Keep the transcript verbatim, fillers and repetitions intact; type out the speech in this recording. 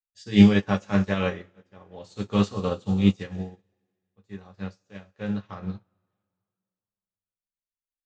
是因为他参加了一个叫《我是歌手》的综艺节目，我记得好像是这样，跟韩